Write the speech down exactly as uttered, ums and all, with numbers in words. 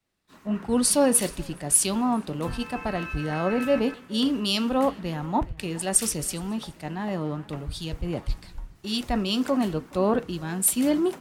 Un curso de certificación odontológica para el cuidado del bebé y miembro de A M O P, que es la Asociación Mexicana de Odontología Pediátrica. Y también con el doctor Iván Sidelmi,